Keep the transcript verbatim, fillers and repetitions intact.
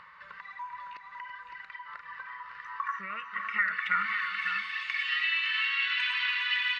Create a character.